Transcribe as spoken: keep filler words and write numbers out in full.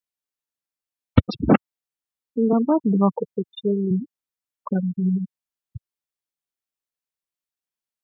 Добавь два куска черри в корзину.